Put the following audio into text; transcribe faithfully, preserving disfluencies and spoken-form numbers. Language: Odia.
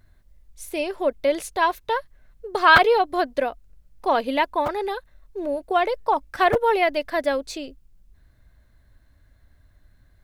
ସେ ହୋଟେଲ୍ ଷ୍ଟାଫ୍‌ଟା ଭାରି ଅଭଦ୍ର । କହିଲା କ'ଣ ନା ମୁଁ କୁଆଡ଼େ କଖାରୁ ଭଳିଆ ଦେଖାଯାଉଛି ।